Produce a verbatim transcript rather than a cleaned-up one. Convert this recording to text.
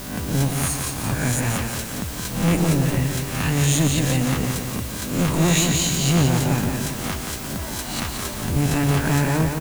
Nie umrę, ale żyć będę i głosić dzień Pana. Nie Pan ukarał?